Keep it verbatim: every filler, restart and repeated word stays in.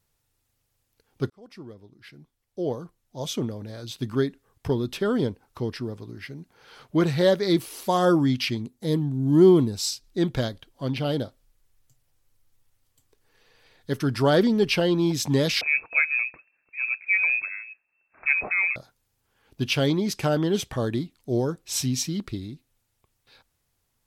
The Culture Revolution, or also known as the Great Proletarian Culture Revolution, would have a far-reaching and ruinous impact on China. After driving the Chinese national the Chinese Communist Party, or C C P,